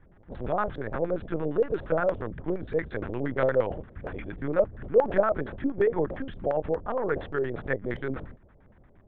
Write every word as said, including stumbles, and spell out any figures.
Tops and helmets to the latest styles from Twin Six and Louis Gardot. Need a tune-up? No job is too big or too small for our experienced technicians.